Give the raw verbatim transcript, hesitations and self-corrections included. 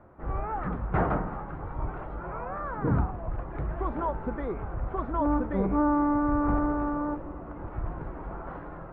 'Twas not to be. 'Twas not to be.